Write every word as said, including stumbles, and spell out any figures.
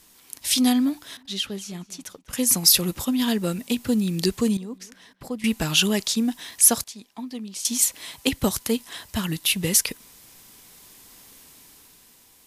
Finalement, j'ai choisi un titre présent sur le premier album éponyme de Ponyhawks, produit par Joachim, sorti en deux mille six et porté par le tubesque